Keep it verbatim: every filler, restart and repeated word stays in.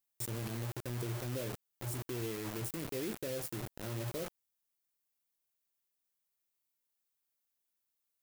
bueno, no me están buscando algo. Así que decime qué viste, a ver si a lo mejor